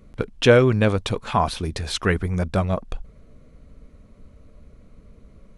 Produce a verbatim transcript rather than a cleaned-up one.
but Joe never took heartily to scraping the dung up.